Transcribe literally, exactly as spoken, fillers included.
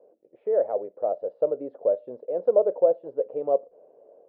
share how we process some of these questions and some other questions that came up